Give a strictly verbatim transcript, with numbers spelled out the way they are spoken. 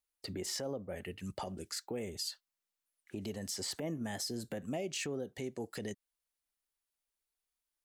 to be celebrated in public squares. He didn't suspend masses, but made sure that people could attend.